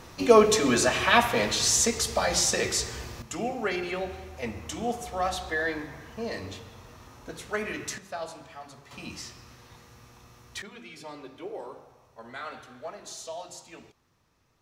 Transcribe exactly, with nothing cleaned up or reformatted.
we go to is a half inch six by six dual radial and dual thrust bearing hinge that's rated at two thousand pounds a piece. Two of these on the door are mounted to one inch solid steel